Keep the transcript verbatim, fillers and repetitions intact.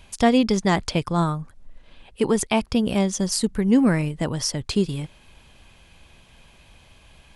Study does not take long. It was acting as a supernumerary that was so tedious.